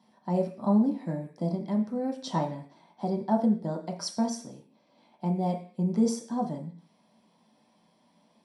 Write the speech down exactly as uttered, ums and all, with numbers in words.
I have only heard that an emperor of China had an oven built expressly, and that in this oven